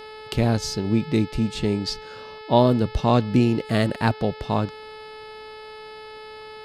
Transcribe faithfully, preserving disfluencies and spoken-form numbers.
podcasts and weekday teachings on the Podbean and Apple Podcasts.